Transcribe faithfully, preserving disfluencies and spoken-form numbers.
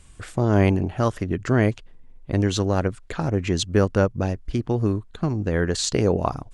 fine and healthy to drink, and there's a lot of cottages built up by people who come there to stay a while.